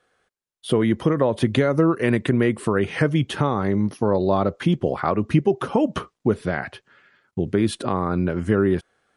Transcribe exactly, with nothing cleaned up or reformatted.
So you put it all together, and it can make for a heavy time for a lot of people. How do people cope with that? Well, based on various